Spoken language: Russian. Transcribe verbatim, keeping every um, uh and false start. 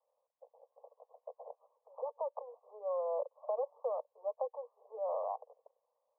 Я так и сделала. Хорошо, я так и сделала.